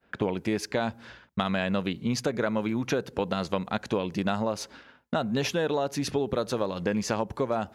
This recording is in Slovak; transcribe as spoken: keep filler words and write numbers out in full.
Aktuality bodka es ká. Máme aj nový Instagramový účet pod názvom Aktuality na hlas. Na dnešnej relácii spolupracovala Denisa Hopková.